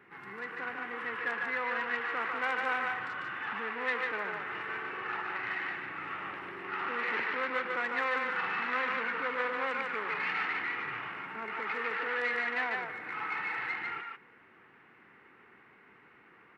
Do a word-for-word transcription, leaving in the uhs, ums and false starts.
Nuestra manifestación en esta plaza demuestra que el pueblo español no es un pueblo muerto al que se le puede engañar.